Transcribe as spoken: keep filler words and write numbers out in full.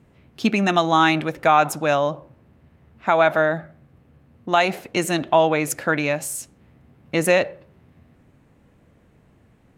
keeping them aligned with God's will. However, life isn't always courteous, is it?